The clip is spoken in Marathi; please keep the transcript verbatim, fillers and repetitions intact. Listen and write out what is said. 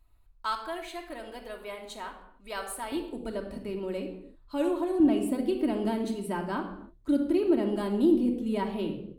आकर्षक रंगद्रव्यांच्या व्यावसायिक उपलब्धतेमुळे हळूहळू नैसर्गिक रंगांची जागा कृत्रिम रंगांनी घेतली आहे.